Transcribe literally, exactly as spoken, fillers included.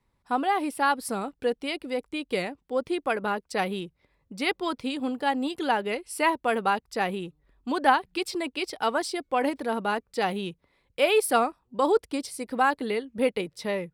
हमरा हिसाबसँ प्रत्येक व्यक्तिकेँ पोथी पढ़बाक चाही, जे पोथी हुनका नीक लगय सैह पढ़बाक चाही मुदा किछु नहि किछु अवश्य पढ़ैत रहबाक चाही, एहिसँ बहुत किछु सिखबाक लेल भेटैत छै।